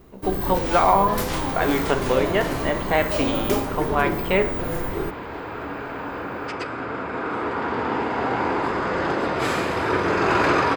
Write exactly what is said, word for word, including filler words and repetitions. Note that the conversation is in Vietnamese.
Cũng không rõ, tại vì phần mới nhất em xem thì không ai chết.